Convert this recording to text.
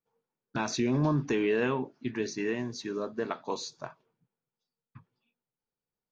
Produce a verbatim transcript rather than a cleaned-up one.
Nació en Montevideo y reside en Ciudad de la Costa.